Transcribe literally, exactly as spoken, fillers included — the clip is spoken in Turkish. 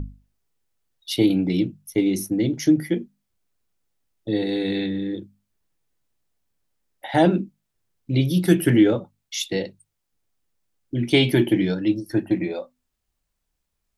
şeyindeyim, seviyesindeyim. Çünkü e, hem ligi kötülüyor, işte ülkeyi kötülüyor, ligi kötülüyor.